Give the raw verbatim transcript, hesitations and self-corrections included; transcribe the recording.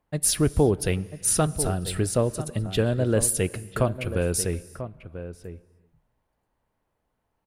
Its reporting sometimes resulted in journalistic controversy.